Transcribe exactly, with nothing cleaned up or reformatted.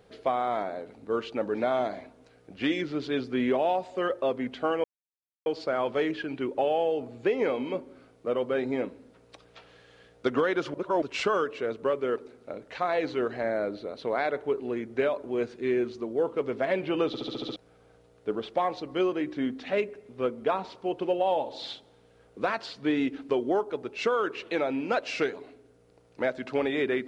five, verse number nine. Jesus is the author of eternal salvation to all them that obey him. The greatest work of the church, as Brother uh, Kaiser has uh, so adequately dealt with, is the work of evangelism, the responsibility to take the gospel to the lost. That's the, the work of the church in a nutshell. Matthew twenty-eight, eighteen.